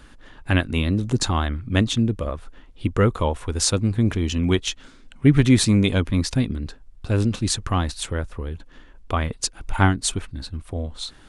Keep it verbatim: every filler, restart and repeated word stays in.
and at the end of the time mentioned above, he broke off with a sudden conclusion which, reproducing the opening statement, pleasantly surprised Sir Ethelred by its apparent swiftness and force.